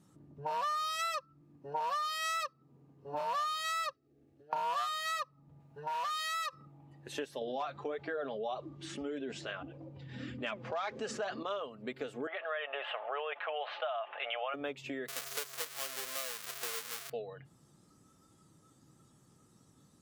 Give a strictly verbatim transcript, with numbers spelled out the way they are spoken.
It's just a lot quicker and a lot smoother sounding. Now practice that moan, because we're getting ready to do some really cool stuff, and you want to make sure you're consistent on your moan before we move forward.